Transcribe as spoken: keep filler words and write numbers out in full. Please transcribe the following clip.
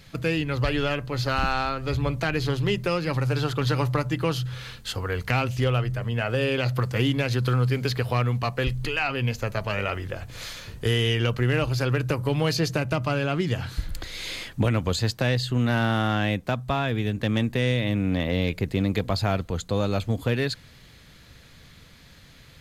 y nos va a ayudar pues a desmontar esos mitos y a ofrecer esos consejos prácticos sobre el calcio, la vitamina D, las proteínas y otros nutrientes que juegan un papel clave en esta etapa de la vida. Eh, lo primero, José Alberto, ¿cómo es esta etapa de la vida? Bueno, pues esta es una etapa evidentemente en eh, que tienen que pasar pues todas las mujeres